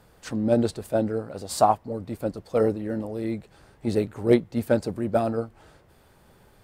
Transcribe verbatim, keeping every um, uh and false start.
tremendous defender as a sophomore defensive player of the year in the league. He's a great defensive rebounder.